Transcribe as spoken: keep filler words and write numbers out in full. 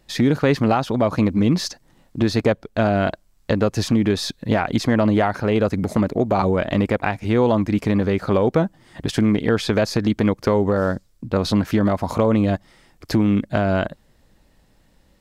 zuurig geweest. Mijn laatste opbouw ging het minst. Dus ik heb, uh, en dat is nu dus ja, iets meer dan een jaar geleden dat ik begon met opbouwen. En ik heb eigenlijk heel lang drie keer in de week gelopen. Dus toen ik mijn eerste wedstrijd liep in oktober, dat was dan de vier mijl van Groningen. Toen uh,